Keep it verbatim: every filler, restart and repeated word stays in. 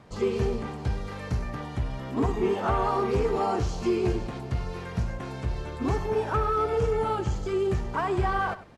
Mów mi o miłości, mów mi o miłości, a ja